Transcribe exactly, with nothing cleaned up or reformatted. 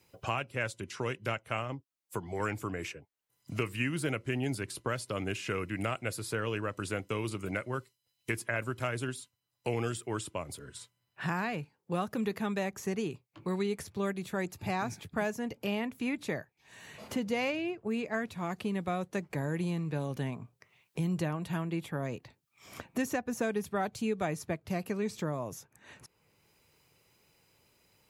podcast detroit dot com for more information. The views and opinions expressed on this show do not necessarily represent those of the network, its advertisers, owners, or sponsors. Hi, welcome to Comeback City, where we explore Detroit's past, present, and future. Today, we are talking about the Guardian Building in downtown Detroit. This episode is brought to you by Spectacular Strolls.